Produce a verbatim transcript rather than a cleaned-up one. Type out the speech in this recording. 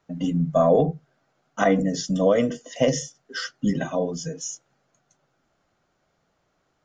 den Bau eines neuen Festspielhauses.